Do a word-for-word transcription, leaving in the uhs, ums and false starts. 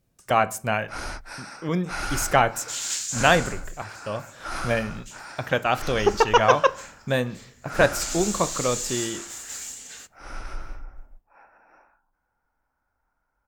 Scott's not... Un i Scott najbruk αυτό. Men akkurat αυτό έτσι εγώ. Men akkurat un kokro till